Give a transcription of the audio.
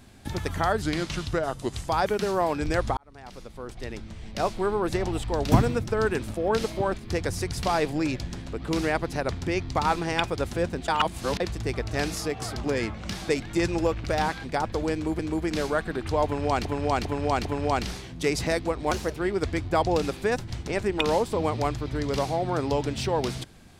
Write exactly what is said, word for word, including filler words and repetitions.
But the Cards answered back with five of their own in their bottom half of the first inning. Elk River was able to score one in the third and four in the fourth to take a six five lead. But Coon Rapids had a big bottom half of the fifth and off to take a ten six lead. They didn't look back and got the win, moving moving their record to twelve and one. one and one. one. Jace Hegg went one for three with a big double in the fifth. Anthony Moroso went one for three with a homer, and Logan Shore was